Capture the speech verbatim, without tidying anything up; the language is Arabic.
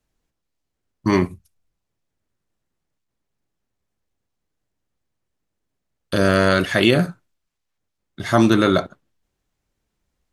مم. أه الحقيقة، الحمد لله لا.